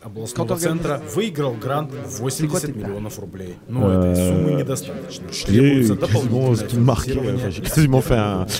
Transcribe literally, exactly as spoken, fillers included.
областного центра выиграл грант в восемьдесят миллионов рублей. Но этой суммы недостаточно. Требуется дополнительное финансирование.